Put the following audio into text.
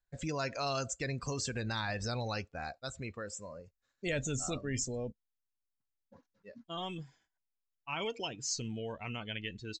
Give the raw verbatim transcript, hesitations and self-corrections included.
I feel like, oh, it's getting closer to Knives. I don't like that. That's me personally. Yeah, it's a slippery um, slope. Yeah. Um, I would like some more. I'm not going to get into this